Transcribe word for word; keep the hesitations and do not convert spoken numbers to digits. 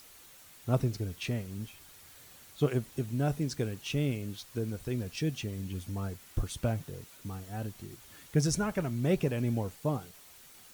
Nothing's going to change. So if, if nothing's going to change, then the thing that should change is my perspective, my attitude. Because it's not going to make it any more fun.